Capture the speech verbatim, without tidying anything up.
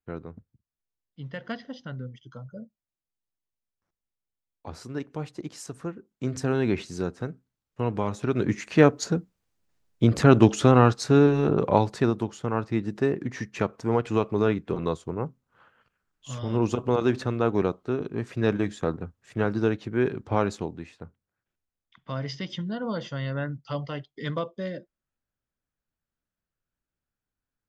Pardon. Inter kaç kaçtan dönmüştü kanka? Aslında ilk başta iki sıfır Inter öne geçti zaten. Sonra Barcelona üç iki yaptı. Inter doksan artı altı ya da doksan artı yedide üç üç yaptı ve maç uzatmalara gitti ondan sonra. Sonra Aa, uzatmalarda bir tane daha gol attı ve finalde yükseldi. Finalde de rakibi Paris oldu işte. Paris'te kimler var şu an ya? Ben tam takip... Mbappe